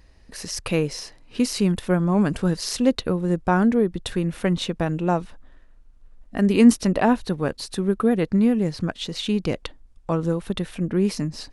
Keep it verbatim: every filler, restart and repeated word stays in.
This case, he seemed for a moment to have slid over the boundary between friendship and love, and the instant afterwards to regret it nearly as much as she did, although for different reasons.